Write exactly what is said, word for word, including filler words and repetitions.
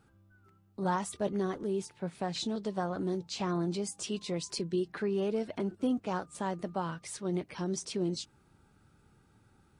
Last but not least, professional development challenges teachers to be creative and think outside the box when it comes to instruction.